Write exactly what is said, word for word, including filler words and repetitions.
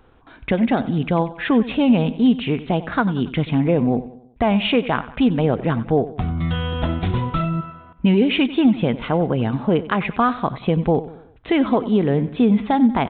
整整一周，数千人一直在抗议这项任务，但市长并没有让步。纽约市竞选财务委员会二十八号宣布，最后一轮近三百